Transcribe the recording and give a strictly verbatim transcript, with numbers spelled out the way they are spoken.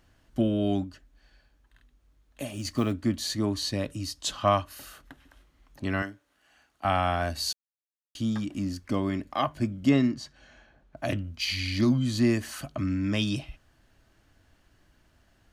Borg. Yeah, he's got a good skill set. He's tough, you know. Uh, so he is going up against a Joseph May.